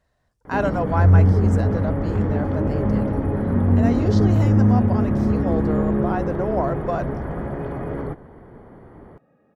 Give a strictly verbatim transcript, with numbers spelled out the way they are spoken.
I don't know why my keys ended up being there, but they did. And I usually hang them up on a key holder by the door, but